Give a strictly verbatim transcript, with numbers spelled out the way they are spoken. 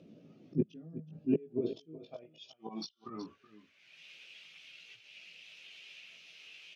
The jar lid was too tight to unscrew.